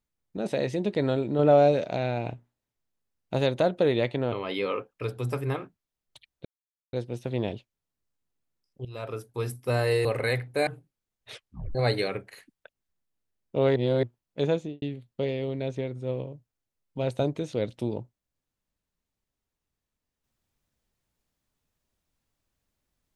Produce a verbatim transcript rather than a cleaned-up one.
No sé, siento que no, no la va a acertar, pero diría que no. Nueva York. Respuesta final. Respuesta final. Y la respuesta es correcta. Nueva York. Uy, uy, esa sí fue un acierto bastante suertudo.